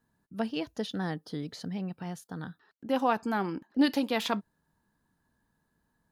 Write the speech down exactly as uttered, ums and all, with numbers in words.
Vad heter sån här tyg som hänger på hästarna? Det har ett namn. Nu tänker jag shab-